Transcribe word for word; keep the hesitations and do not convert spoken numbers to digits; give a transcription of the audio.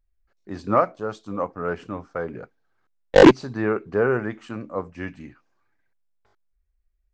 is not just an operational failure. It's a der- dereliction of duty.